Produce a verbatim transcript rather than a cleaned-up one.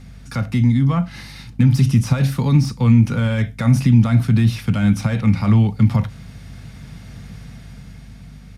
gerade gegenüber, nimmt sich die Zeit für uns und äh, ganz lieben Dank für dich, für deine Zeit und hallo im Podcast.